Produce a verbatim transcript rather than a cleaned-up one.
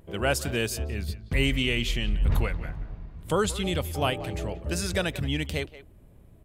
The rest of this is aviation equipment. First, you need a flight controller. This is going to communicate